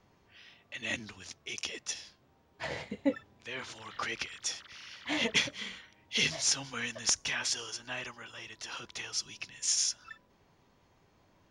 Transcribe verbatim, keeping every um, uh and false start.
and end with icket. Therefore, cricket. Hidden somewhere in this castle is an item related to Hooktail's weakness.